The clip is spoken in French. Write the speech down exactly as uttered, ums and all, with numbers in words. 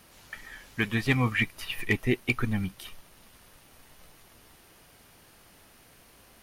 Le deuxième objectif était économique.